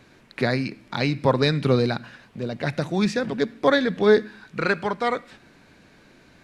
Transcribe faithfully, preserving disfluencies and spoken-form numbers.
que hay ahí por dentro de la, de la casta judicial, porque por ahí le puede reportar